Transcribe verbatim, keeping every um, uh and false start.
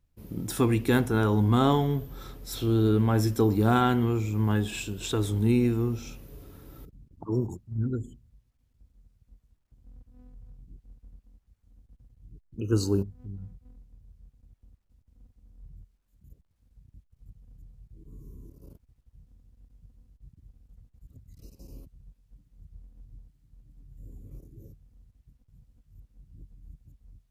de fabricante, é alemão, se mais italianos, mais Estados Unidos. Algum que recomendas? A gasolina.